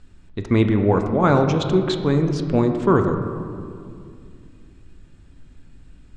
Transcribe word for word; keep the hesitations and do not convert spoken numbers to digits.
It may be worthwhile just to explain this point further.